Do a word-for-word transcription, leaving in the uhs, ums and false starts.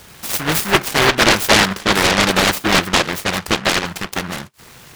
So this is a code that I saw on Twitter. One of the best videos about this that I put together and picked in there.